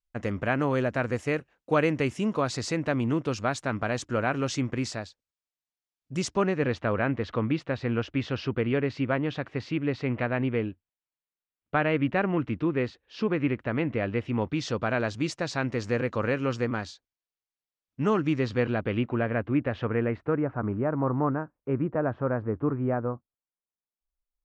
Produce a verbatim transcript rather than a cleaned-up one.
A temprano o el atardecer, cuarenta y cinco a sesenta minutos bastan para explorarlo sin prisas. Dispone de restaurantes con vistas en los pisos superiores y baños accesibles en cada nivel. Para evitar multitudes, sube directamente al décimo piso para las vistas antes de recorrer los demás. No olvides ver la película gratuita sobre la historia familiar mormona, evita las horas de tour guiado.